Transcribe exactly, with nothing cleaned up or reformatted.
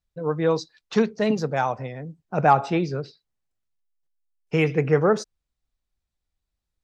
that reveals two things about him, about Jesus. He is the giver of